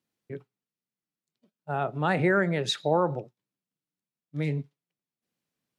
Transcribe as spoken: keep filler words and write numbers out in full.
Uh, my hearing is horrible. I mean,